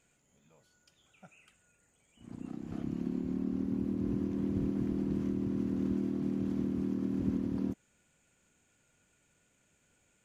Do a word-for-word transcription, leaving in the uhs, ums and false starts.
veloz.